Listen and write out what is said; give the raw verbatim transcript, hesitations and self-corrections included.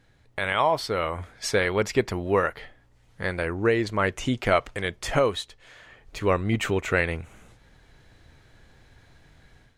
And I also say, let's get to work. And I raise my teacup in a toast to our mutual training.